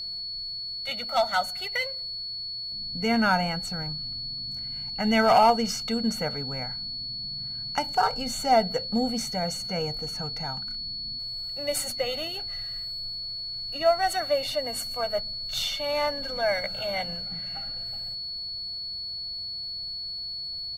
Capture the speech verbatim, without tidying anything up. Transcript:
Did you call housekeeping? They're not answering. And there are all these students everywhere. I thought you said that movie stars stay at this hotel. Missus Beatty, your reservation is for the Chandler Inn.